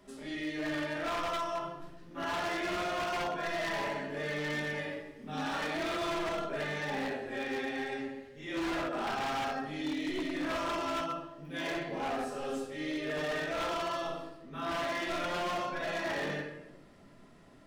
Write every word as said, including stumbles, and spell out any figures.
Strirò, ma io per te, ma io per te, io partirò, nel cuor sospirerò, ma io per te.